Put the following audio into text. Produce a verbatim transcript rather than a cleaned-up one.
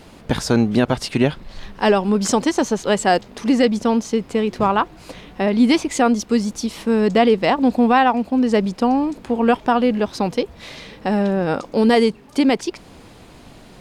personne bien particulière ? Alors Mobisanté, ça s'adresse à tous les habitants de ces territoires-là. Euh, l'idée, c'est que c'est un dispositif euh, d'aller vers. Donc on va à la rencontre des habitants pour leur parler de leur santé. Euh, on a des thématiques.